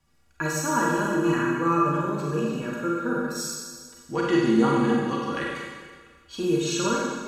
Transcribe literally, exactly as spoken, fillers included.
I saw a young man rob an old lady of her purse. What did the young man look like? He is short